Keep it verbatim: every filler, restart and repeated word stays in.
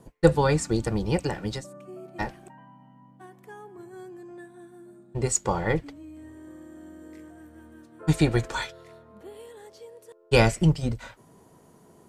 The voice, wait a minute, let me just that. This part. My favorite part. Yes, indeed.